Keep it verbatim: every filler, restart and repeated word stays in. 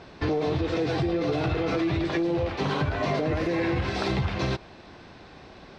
Mohon